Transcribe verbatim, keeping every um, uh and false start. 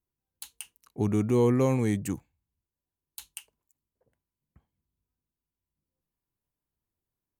òdòdó ọlọ́run ejò.